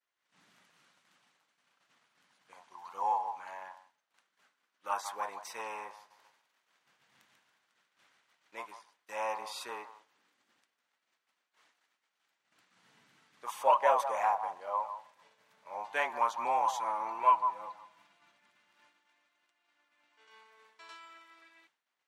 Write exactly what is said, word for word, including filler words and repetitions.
Been through it all, man. Blood, sweat, and tears. Niggas dead and shit. The fuck else could happen, yo? I don't think once more, son. Remember, yo.